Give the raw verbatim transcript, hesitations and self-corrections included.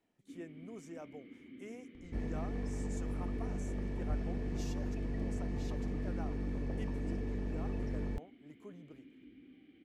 qui est nauséabond. Et il y a ce rapace, littéralement, il cherche tout le temps ça, il cherche le cadavre. Et puis, il y a également les colibris.